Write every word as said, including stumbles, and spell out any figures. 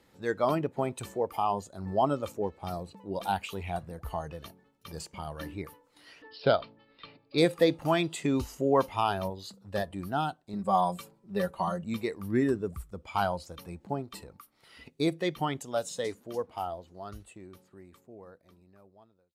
They're going to point to four piles, and one of the four piles will actually have their card in it, this pile right here. So if they point to four piles that do not involve their card, you get rid of the, the piles that they point to. If they point to, let's say, four piles, one, two, three, four, and you know one of those